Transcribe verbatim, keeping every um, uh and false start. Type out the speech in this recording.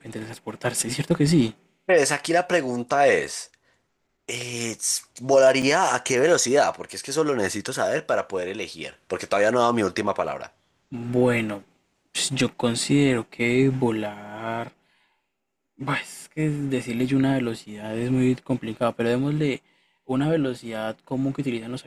pueden teletransportarse. Es cierto que sí. Pues aquí la pregunta es, eh, s- ¿volaría a qué velocidad? Porque es que eso lo necesito saber para poder elegir, porque todavía no he dado mi última palabra. Bueno, pues yo considero que volar. Bah, es que decirle yo una velocidad es muy complicado, pero démosle una velocidad común que utilizan los